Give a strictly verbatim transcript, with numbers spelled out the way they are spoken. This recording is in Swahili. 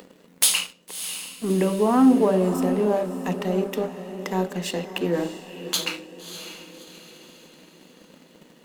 Mdogo wangu aliyezaliwa ataitwa Taka Shakira.